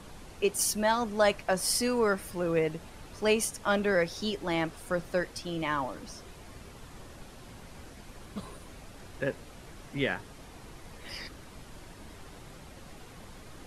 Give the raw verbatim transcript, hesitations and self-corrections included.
It smelled like a sewer fluid placed under a heat lamp for thirteen hours. That, yeah.